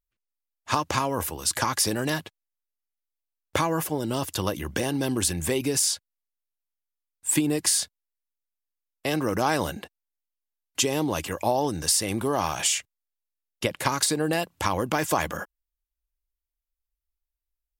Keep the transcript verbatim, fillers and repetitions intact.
How powerful is Cox Internet? Powerful enough to let your band members in Vegas, Phoenix, and Rhode Island jam like you're all in the same garage. Get Cox Internet powered by fiber.